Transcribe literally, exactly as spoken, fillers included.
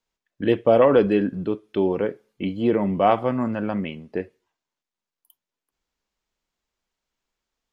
Le parole del dottore gli rombavano nella mente.